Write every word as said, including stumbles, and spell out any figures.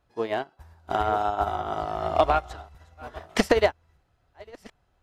को यहाँ अभाव छ। त्यसैले